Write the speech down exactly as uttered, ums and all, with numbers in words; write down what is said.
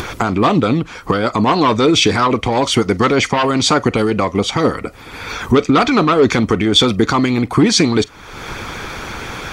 and London, where, among others, she held talks with the British Foreign Secretary Douglas Hurd. With Latin American producers becoming increasingly